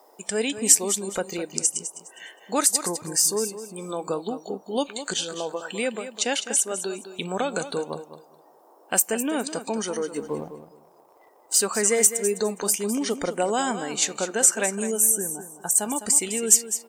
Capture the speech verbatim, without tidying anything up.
и творить несложные потребности. Горсть крупной соли, немного луку, ломтик ржаного хлеба, чашка с водой, и мура готова. Остальное в таком же роде было. Все хозяйство и дом после мужа продала она еще когда схоронила сына, а сама поселилась